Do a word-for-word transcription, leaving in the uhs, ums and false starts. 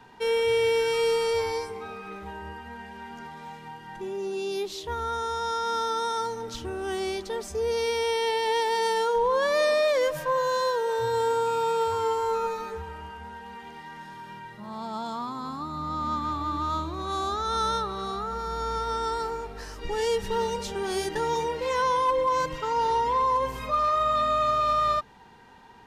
地上吹着些微风，啊，微风吹动了我头发。